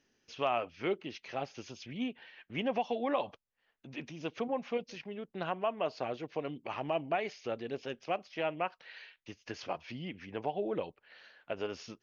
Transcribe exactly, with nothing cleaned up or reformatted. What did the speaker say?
Es war wirklich krass. Das ist wie, wie eine Woche Urlaub. D- Diese fünfundvierzig Minuten Hammam-Massage von einem Hammam-Meister, der das seit zwanzig Jahren macht, das, das war wie, wie eine Woche Urlaub. Also das